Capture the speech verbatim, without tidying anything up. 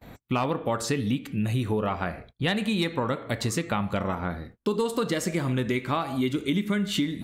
Flower pot से leak नहीं हो रहा है, यानी कि ये प्रोडक्ट अच्छे से काम कर रहा है। तो दोस्तों जैसे कि हमने देखा, ये जो एलिफेंट शील्ड